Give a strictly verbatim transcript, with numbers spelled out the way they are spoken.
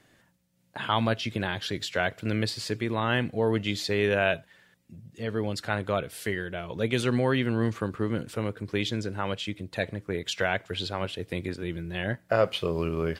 how much you can actually extract from the Mississippi lime, or would you say that everyone's kind of got it figured out? Like, is there more even room for improvement from a completions and how much you can technically extract versus how much they think is even there? Absolutely.